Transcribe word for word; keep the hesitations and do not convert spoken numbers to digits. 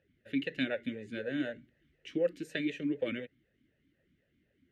این که ترقی میزدن چرت سگشون رو قانع